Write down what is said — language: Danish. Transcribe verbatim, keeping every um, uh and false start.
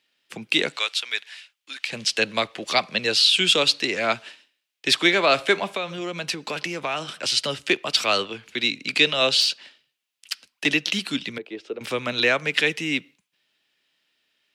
fungerer godt som et udkants Danmark-program, men jeg synes også, det er, det skulle ikke have været femogfyrre minutter, men det kunne godt lige have været, altså sådan noget femogtredive, fordi igen også, det er lidt ligegyldigt med gæster, for man lærer dem ikke rigtig,